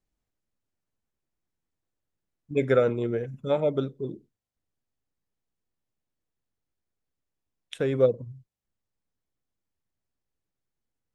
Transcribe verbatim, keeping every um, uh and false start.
निगरानी में, हाँ हाँ बिल्कुल। सही बात है।